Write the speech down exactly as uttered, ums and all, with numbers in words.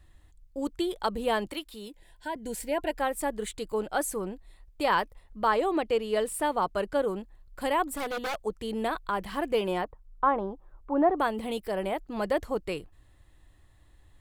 ऊती अभियांत्रिकी हा दुसऱ्या प्रकारचा दृष्टिकोन असून त्यात बायोमटेरियल्सचा वापर करून खराब झालेल्या ऊतींना आधार देण्यात आणि पुनर्बांधणी करण्यात मदत होते.